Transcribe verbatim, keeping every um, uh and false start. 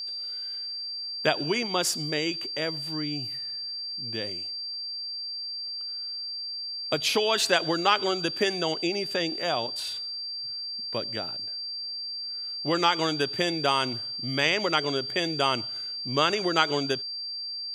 that we must make every day. A choice that we're not going to depend on anything else but God. We're not going to depend on man. We're not going to depend on money. We're not going to depend